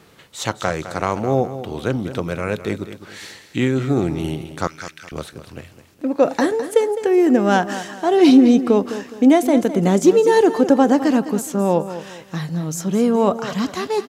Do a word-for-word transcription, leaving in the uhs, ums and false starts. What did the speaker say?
社会からも当然認められていくというふうに考えてますけどね。でもこう安全というのはある意味こう皆さんにとって馴染みのある言葉だからこそあのそれを改め